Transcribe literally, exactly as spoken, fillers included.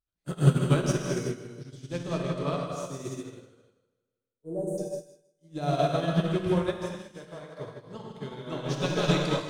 Le problème, c'est que je suis d'accord avec toi, c'est. Il a un le problème, c'est que je suis d'accord avec toi. Non, que, non, je suis d'accord avec toi.